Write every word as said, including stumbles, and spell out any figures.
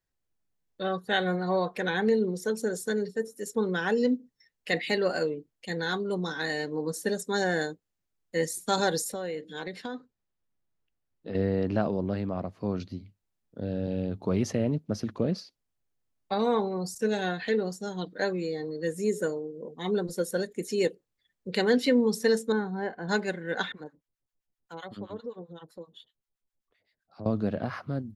اه فعلا، هو كان عامل مسلسل السنة اللي فاتت اسمه المعلم. كان حلو قوي، كان عامله مع ممثلة اسمها سهر الصايغ، عارفها؟ أه لا والله ما اعرفهاش دي. أه كويسة يعني تمثل كويس. اه ممثلة حلوة سهر قوي، يعني لذيذة وعاملة مسلسلات كتير. وكمان في ممثلة اسمها ها- هاجر أحمد، تعرفها مم. برضه ولا ما تعرفهاش؟ هاجر احمد.